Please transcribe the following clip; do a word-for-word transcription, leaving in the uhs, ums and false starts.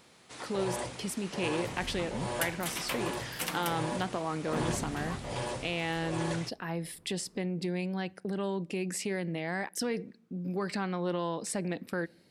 closed Kiss Me Kate, actually right across the street, um, not that long ago in the summer. And I've just been doing like little gigs here and there. So I worked on a little segment for